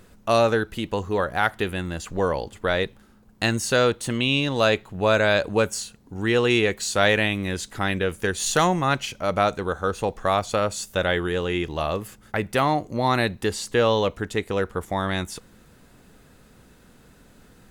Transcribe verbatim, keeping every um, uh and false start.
other people who are active in this world, right? And so to me, like what uh, what's really exciting is kind of, there's so much about the rehearsal process that I really love. I don't want to distill a particular performance